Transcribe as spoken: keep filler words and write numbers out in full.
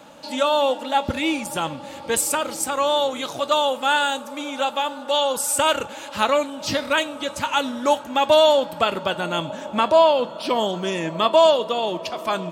اشتیاق لبریزم به سرسرای خداوند می روم با سر، هر آنچه رنگ تعلق مباد بر بدنم، مباد جامه مبادا کفن،